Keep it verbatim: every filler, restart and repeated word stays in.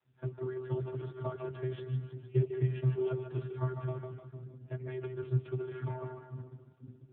And the result of his cogitations, he occasionally left his tartan and made a visit to the shore.